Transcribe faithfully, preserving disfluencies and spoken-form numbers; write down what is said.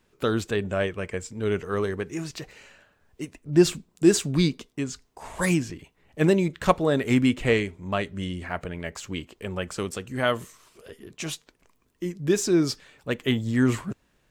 Thursday night, like I noted earlier, but it was just, it, this this week is crazy. And then you couple in A B K might be happening next week, and like so, it's like you have just it, this is like a year's worth.